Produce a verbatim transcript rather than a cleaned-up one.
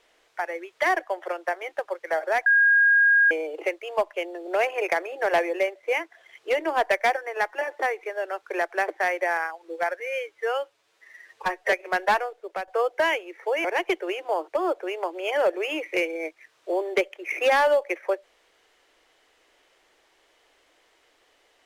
para evitar confrontamientos, porque la verdad que eh, sentimos que no es el camino la violencia, y hoy nos atacaron en la plaza diciéndonos que la plaza era un lugar de ellos, hasta que mandaron su patota y fue, la verdad que tuvimos, todos tuvimos miedo, Luis, eh, un desquiciado que fue